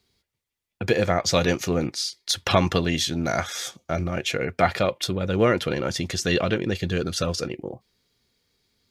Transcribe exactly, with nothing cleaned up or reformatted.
a bit of outside influence to pump Elysian, N A F, and Nitro back up to where they were in twenty nineteen, because they I don't think they can do it themselves anymore.